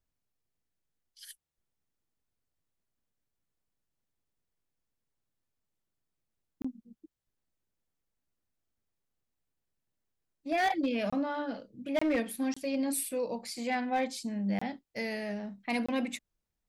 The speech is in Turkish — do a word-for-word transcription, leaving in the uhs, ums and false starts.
Yani ona bilemiyorum. Sonuçta yine su, oksijen var içinde. Ee, hani buna bir